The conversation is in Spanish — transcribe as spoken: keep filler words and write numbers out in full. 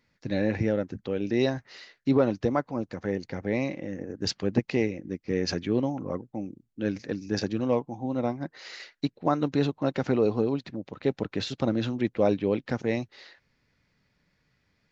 tener energía durante todo el día. Y bueno, el tema con el café, el café, eh, después de que, de que desayuno, lo hago con, el, el desayuno lo hago con jugo de naranja y cuando empiezo con el café lo dejo de último. ¿Por qué? Porque eso es- para mí es un ritual. Yo el café